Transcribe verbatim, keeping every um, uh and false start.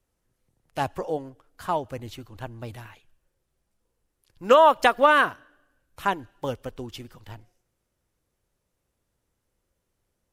แต่พระองค์เข้าไปในชีวิตของท่านไม่ได้นอกจากว่าท่านเปิดประตูชีวิตของท่าน